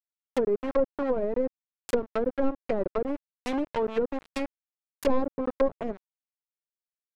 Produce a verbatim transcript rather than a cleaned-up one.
पहिली वस्तू आहे शंभर ग्राम कॅडबरी आणि ओरिओ बिस्किट चार टुर्बो एम.